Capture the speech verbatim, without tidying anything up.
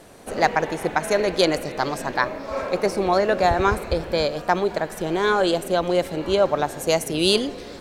La participación de quienes estamos acá. Este es un modelo que además este, está muy traccionado y ha sido muy defendido por la sociedad civil.